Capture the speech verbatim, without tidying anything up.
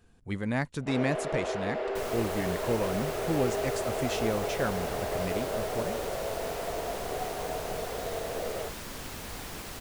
We've enacted the Emancipation Act. Olivia Nicoloni, who was ex officio chairman of the committee, reported.